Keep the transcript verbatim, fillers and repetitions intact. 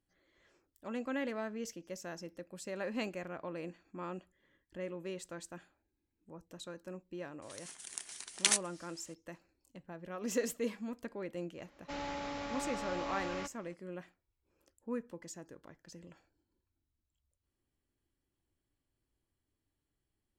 Olinko neljä vai viisi kesää sitten, kun siellä yhden kerran olin. Mä oon reilu viisitoista vuotta soittanut pianoa ja laulan kanssa sitten epävirallisesti, mutta kuitenkin, että musisoinut aina, niin se oli kyllä huippukesätyöpaikka silloin.